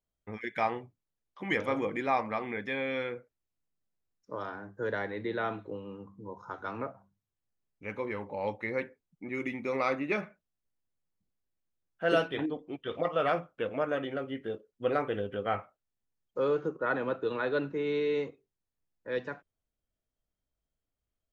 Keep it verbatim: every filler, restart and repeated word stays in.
hơi căng, không biết vài bữa đi làm răng nữa chứ. Và thời đại này đi làm cũng cũng khá căng đó. Rồi cậu hiểu có kế hoạch dự định tương lai gì chứ? Hay là tiếp tục trước mắt là đang trước mắt là định làm gì trước, vẫn làm cái nữa trước à? Ờ thực ra nếu mà tương lai gần thì chắc